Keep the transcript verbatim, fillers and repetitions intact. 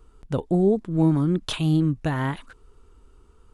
The old woman came back.